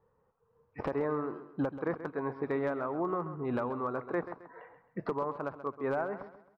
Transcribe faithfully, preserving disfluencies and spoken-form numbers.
estarían la tres pertenecería a la uno y la uno a la tres. Esto, vamos a las propiedades.